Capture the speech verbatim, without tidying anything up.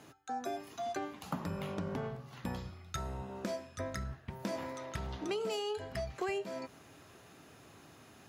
明明，呸！